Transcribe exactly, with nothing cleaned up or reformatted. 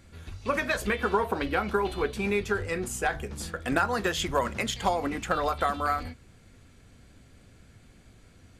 Look at this, make her grow from a young girl to a teenager in seconds. And not only does she grow an inch taller when you turn her left arm around,